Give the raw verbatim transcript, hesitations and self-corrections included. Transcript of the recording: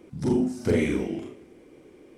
Vote failed.